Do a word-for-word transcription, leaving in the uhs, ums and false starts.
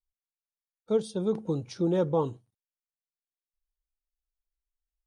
Pir sivik bûn çûne ban